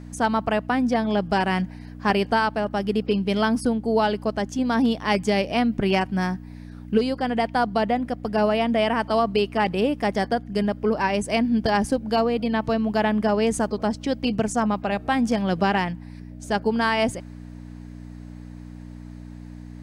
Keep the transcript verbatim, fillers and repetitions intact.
Sama prepanjang Lebaran, harita apel pagi dipimpin langsung ku Wali Kota Cimahi Ajay M. Priyatna. Luyu kana data Badan Kepegawaian Daerah atawa B K D kacatet genep puluh A S N henteu asup gawe dina poe munggaran gawe satu tas cuti bersama prepanjang Lebaran. Sakumna A S N